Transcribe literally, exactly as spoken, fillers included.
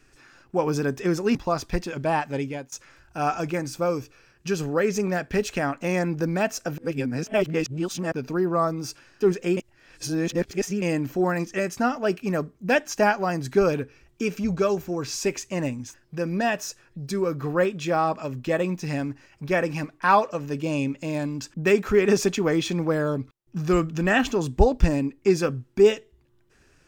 what was it? It was elite plus pitch at bat that he gets uh, against Voth, just raising that pitch count. And the Mets of again, his the three runs, there's eight in four innings. And it's not like, you know, that stat line's good if you go for six innings. The Mets do a great job of getting to him, getting him out of the game, and they create a situation where the the Nationals bullpen is a bit